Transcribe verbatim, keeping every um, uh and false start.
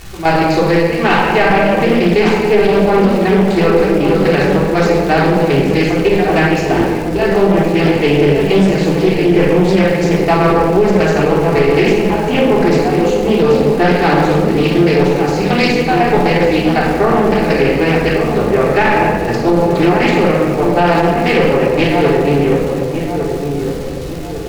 Ma dicho que prima ya prácticamente que cuando se anunció el retiro de las tropas estadounidenses en Afganistán, la Convención de Inteligencia sugiere que Rusia presentaba propuestas a los rebeldes a tiempo que Estados Unidos buscaba obtener negociaciones para poner fin a la prolongada guerra del territorio afgano. Las conclusiones fueron reportadas primero por el Diario de New York.